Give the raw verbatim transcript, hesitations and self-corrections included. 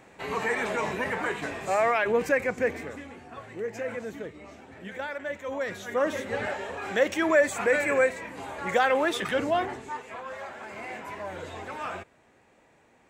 Okay, just go take a picture. All right, we'll take a picture. We're taking this picture. You got to make a wish. First, make your wish. Make your wish. You got a wish? A good one?